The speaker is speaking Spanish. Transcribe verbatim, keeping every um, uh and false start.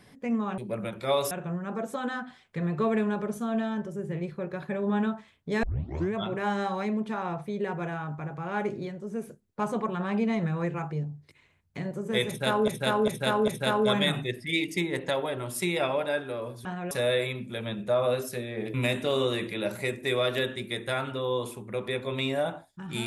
Tengo Supermercados. Con una persona, que me cobre una persona, entonces elijo el cajero humano y a veces estoy Ah, apurada o hay mucha fila para, para pagar y entonces paso por la máquina y me voy rápido. Entonces está, Exact- está, exact- está, exact- está bueno. exactamente, sí, sí, está bueno. Sí, ahora los, se ha implementado ese método de que la gente vaya etiquetando su propia comida. Ajá.